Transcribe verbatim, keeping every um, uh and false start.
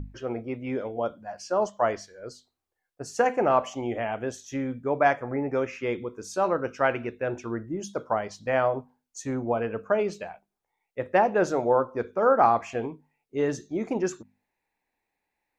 is going to give you and what that sales price is. The second option you have is to go back and renegotiate with the seller to try to get them to reduce the price down to what it appraised at. If that doesn't work, the third option is you can just